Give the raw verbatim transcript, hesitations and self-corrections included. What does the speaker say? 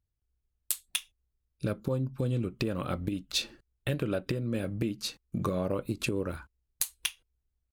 Lapwony pwonyo lutino abic ento latin me abic goro i cura.